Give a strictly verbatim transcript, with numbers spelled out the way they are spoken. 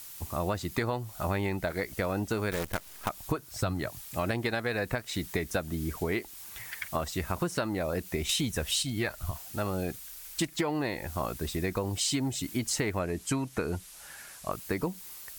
啊，我是德峰，啊，欢迎大家交阮做伙来读学佛三要。哦，咱今仔要来读是第十二回，哦，是学佛三要的第四十四页。哈、哦，那么这种呢，哈、哦，就是咧讲心是一切法的主德。哦，就是讲